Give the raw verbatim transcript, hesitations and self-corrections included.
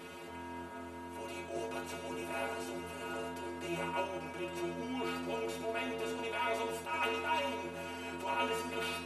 Wo die Opern zum Universum wird und der Augenblick zum Ursprungsmoment des Universums da hinein, wo alles in